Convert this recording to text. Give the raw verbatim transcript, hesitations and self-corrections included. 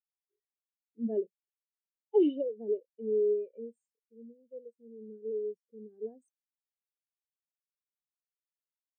Vale. Vale, eh, es uno de los animales con alas.